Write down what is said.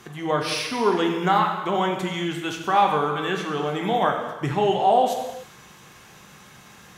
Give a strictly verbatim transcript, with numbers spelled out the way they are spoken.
You are surely not going to use this proverb in Israel anymore. Behold, all